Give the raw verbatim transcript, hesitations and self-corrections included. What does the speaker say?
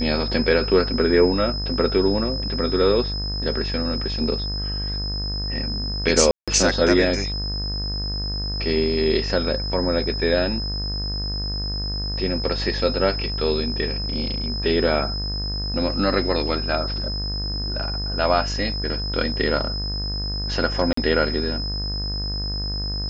Tenía dos temperaturas, temperatura uno, temperatura uno y temperatura dos, y la presión uno y presión dos. Eh, pero yo no sabía que esa fórmula que te dan tiene un proceso atrás que es todo integra, integra no, no recuerdo cuál es la, la, la, la base, pero es toda integrada. Esa es la forma integral que te dan.